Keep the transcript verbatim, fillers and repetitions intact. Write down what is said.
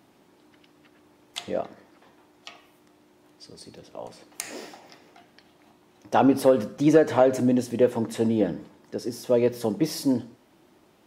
Ja, so sieht das aus. Damit sollte dieser Teil zumindest wieder funktionieren. Das ist zwar jetzt so ein bisschen